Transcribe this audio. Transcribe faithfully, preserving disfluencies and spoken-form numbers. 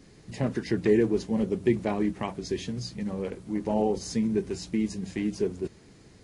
Temperature data was one of the big value propositions. You know, we've all seen that the speeds and feeds of the